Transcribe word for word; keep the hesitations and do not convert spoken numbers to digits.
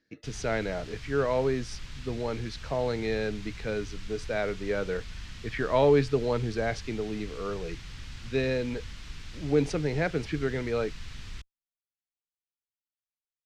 to sign out, if you're always the one who's calling in because of this, that, or the other, if you're always the one who's asking to leave early, then when something happens, people are going to be like,